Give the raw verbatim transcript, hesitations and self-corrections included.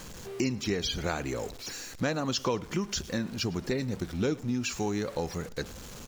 in Jazz Radio. Mijn naam is Code Kloet en zo meteen heb ik leuk nieuws voor je over het